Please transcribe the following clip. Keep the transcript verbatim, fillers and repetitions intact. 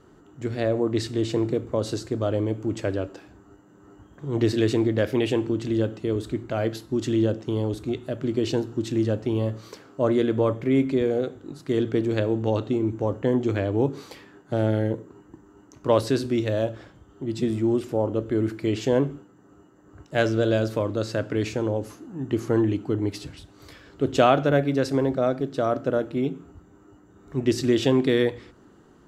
जो है वो डिस्टिलेशन के प्रोसेस के बारे में पूछा जाता है। डिस्टिलेशन की डेफिनेशन पूछ ली जाती है, उसकी टाइप्स पूछ ली जाती हैं, उसकी एप्लीकेशंस पूछ ली जाती हैं, और ये लेबॉर्ट्री के स्केल पे जो है वो बहुत ही इम्पॉर्टेंट जो है वो प्रोसेस भी है, which is use for the purification as well as for the separation of different liquid mixtures. तो चार तरह की, जैसे मैंने कहा कि चार तरह की डिस्टिलेशन के